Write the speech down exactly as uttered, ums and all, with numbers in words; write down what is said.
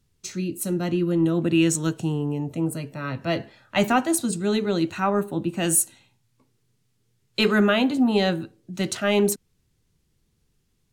treat somebody when nobody is looking and things like that. But I thought this was really, really powerful because it reminded me of the times